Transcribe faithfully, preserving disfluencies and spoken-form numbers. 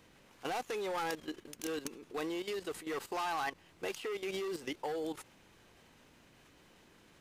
Another thing you want to do is when you use the, your fly line, make sure you use the old